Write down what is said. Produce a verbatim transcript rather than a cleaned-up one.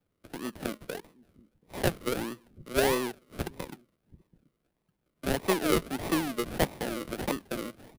every way. And I think we often see the suffering as something